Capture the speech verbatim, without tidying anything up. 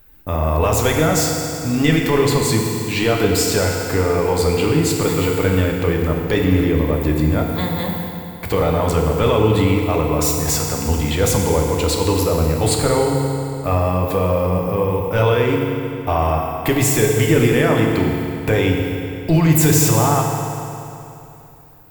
Las Vegas. Nevytvoril som si žiaden vzťah k Los Angeles, pretože pre mňa je to jedna päť miliónová dedina, uh-huh. ktorá naozaj má veľa ľudí, ale vlastne sa tam nudíš. Ja som bol aj počas odovzdávania Oscarov v el ej a keby ste videli realitu tej ulice slá,